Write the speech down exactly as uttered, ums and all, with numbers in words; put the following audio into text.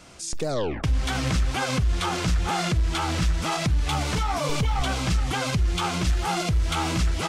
Scout.